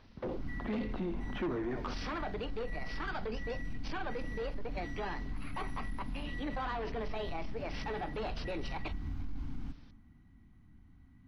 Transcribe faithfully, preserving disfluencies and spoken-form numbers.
Пяти человек. Son of a bitch, son of a bitch, son of a bitch, bitch, gun. You thought I was going to say, uh, son of a bitch, didn't you?